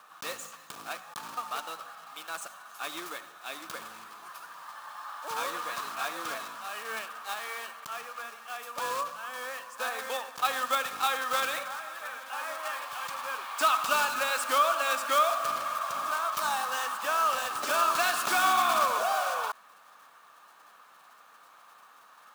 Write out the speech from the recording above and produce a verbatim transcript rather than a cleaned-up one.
This, like, Madonna, Minasa, are you ready? Are you ready? Are you ready? Are you ready? Are you ready? Are you ready? Are you ready? Are you ready? Stay more. Are you ready? Are you ready? Are you ready? Are you ready? Top line, let's go, let's go. Top line, let's go, let's go. Let's go.